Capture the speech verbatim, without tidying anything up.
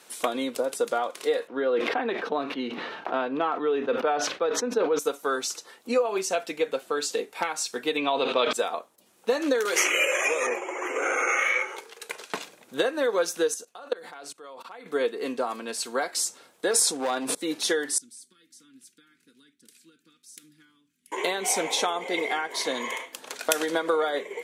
funny, but that's about it, really. Kind of clunky, uh, not really the best, but since it was the first, you always have to give the first a pass for getting all the bugs out. Then there was... Whoa. Then there was this other Hasbro hybrid Indominus Rex. This one featured some spikes on its back that like to flip up somehow, and some chomping action, if I remember right.